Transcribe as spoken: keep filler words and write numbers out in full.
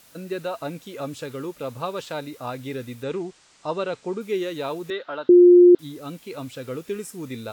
ಪಂದ್ಯದ ಅಂಕಿ ಅಂಶಗಳು ಪ್ರಭಾವಶಾಲಿ ಆಗಿರದಿದ್ದರೂ ಅವರ ಕೊಡುಗೆಯ ಯಾವುದೇ ಅಳತೆ ಈ ಅಂಕಿ ಅಂಶಗಳು ತಿಳಿಸುವುದಿಲ್ಲ.